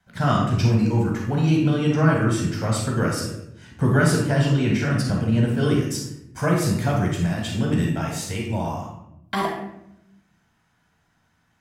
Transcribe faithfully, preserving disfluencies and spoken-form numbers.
Come to join the over twenty-eight million drivers who trust Progressive. Progressive Casualty Insurance Company and Affiliates. Price and coverage match limited by state law. At